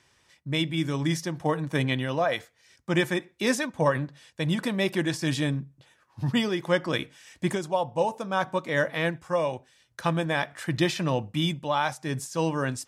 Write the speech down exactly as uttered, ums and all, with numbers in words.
may be the least important thing in your life. But if it is important, then you can make your decision really quickly. Because while both the MacBook Air and Pro come in that traditional bead-blasted silver and